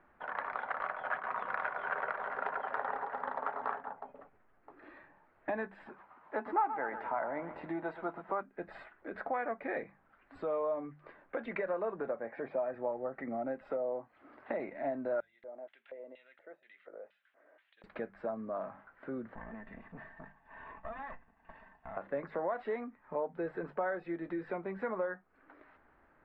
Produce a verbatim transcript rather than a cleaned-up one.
And it's it's not very tiring to do this with the foot. It's it's quite okay. So, um, but you get a little bit of exercise while working on it. So, hey, and uh, you don't have to pay any electricity for this. Just get some uh, food for energy. All right. Uh, thanks for watching. Hope this inspires you to do something similar.